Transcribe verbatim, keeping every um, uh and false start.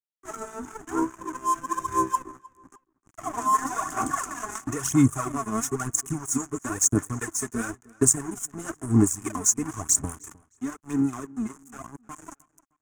Der Skifahrer war schon als Kind so begeistert von der Zither, dass er nicht mehr ohne sie aus dem Haus wollte. Wir haben den Leuten nicht